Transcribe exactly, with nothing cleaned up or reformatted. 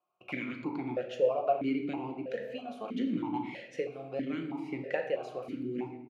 che Marco Canavacciuolo, Barbieri Parodi, perfino Suor Germana, se non verranno affiancati alla sua figura.